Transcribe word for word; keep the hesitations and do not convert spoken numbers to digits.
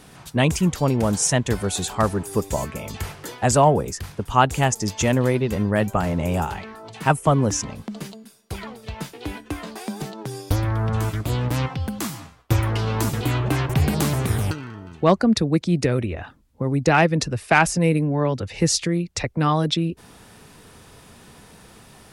nineteen twenty-one Center versus Harvard football game. As always, the podcast is generated and read by an A I. Have fun listening. Welcome to Wikidodia, where we dive into the fascinating world of history, technology,